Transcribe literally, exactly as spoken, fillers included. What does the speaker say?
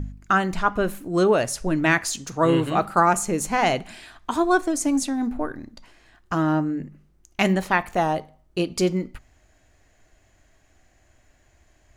on top of Lewis when Max drove mm-hmm. across his head. All of those things are important. Um, and the fact that it didn't